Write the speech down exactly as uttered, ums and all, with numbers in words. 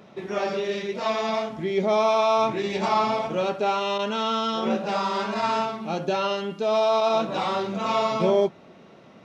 गृह गृह व्रतानां व्रतानां अदान्त अदान्त